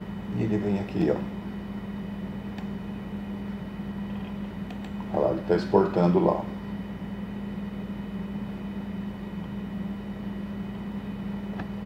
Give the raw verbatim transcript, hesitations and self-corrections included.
E ele vem aqui, ó. Olha lá, ele está exportando lá, ó.